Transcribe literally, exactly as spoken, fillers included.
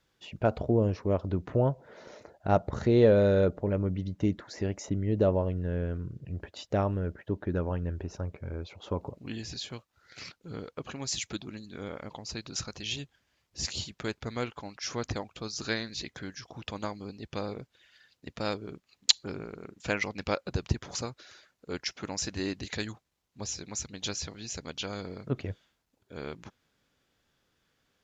Je suis pas trop un joueur de points. Après, euh, pour la mobilité et tout, c'est vrai que c'est mieux d'avoir une, euh, une petite arme plutôt que d'avoir une M P cinq euh, sur soi, quoi. Oui, c'est sûr. Euh, après, moi, si je peux donner une- euh, un conseil de stratégie, ce qui peut être pas mal quand tu vois t'es en close range et que du coup ton arme n'est pas euh, n'est pas euh, euh, enfin genre n'est pas adaptée pour ça, euh, tu peux lancer des, des cailloux. Moi, c'est moi ça m'est déjà servi, ça m'a déjà euh, Ok. euh,